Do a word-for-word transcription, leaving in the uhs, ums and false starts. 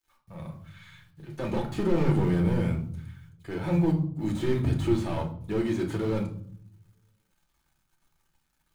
어, 일단 먹튀론을 보면은 그 한국 우주인 배출 사업 여기 이제 들어간